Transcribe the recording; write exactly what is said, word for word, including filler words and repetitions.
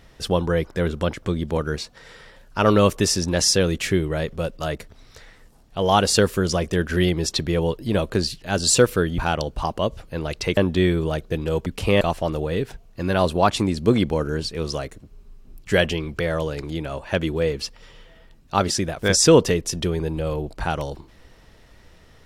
This one break, there was a bunch of boogie boarders. I don't know if this is necessarily true, right? But like a lot of surfers, like their dream is to be able, you know, because as a surfer, you paddle pop up and like take and do like the nope, you can't off on the wave. And then I was watching these boogie boarders. It was like dredging, barreling, you know, heavy waves. Obviously that facilitates doing the no paddle.